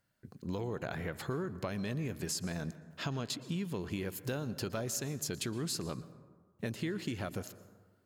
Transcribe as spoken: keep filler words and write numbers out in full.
Lord, I have heard by many of this man how much evil he hath done to thy saints at Jerusalem. And here he hath